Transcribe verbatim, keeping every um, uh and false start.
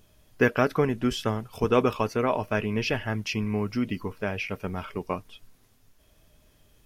دقت کنید دوستان، خدا به خاطر آفرینش همچین موجودی گفته اشرف مخلوقات.